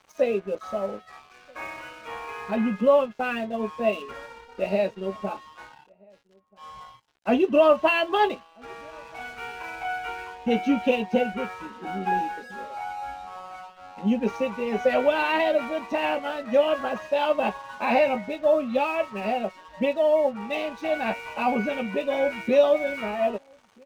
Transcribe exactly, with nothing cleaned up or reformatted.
save your soul? Are you glorifying those things that has no profit? Are you glorifying money that you can't take with you when you leave this world? And you can sit there and say, well, I had a good time. I enjoyed myself. I, I had a big old yard, and I had a big old mansion. I, I was in a big old building. I had a